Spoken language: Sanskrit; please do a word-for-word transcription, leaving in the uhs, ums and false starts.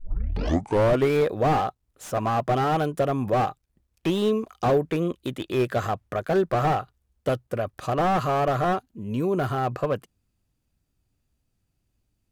गोले वा समापनानन्तरं वा टीम् औटिङ्ग् इति एकः प्रकल्पः, तत्र फलाहारः न्यूनः भवति।